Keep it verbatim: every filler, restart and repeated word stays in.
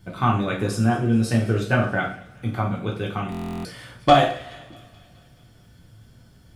economy like this, and that would have been the same if there was a Democrat incumbent with the economy. But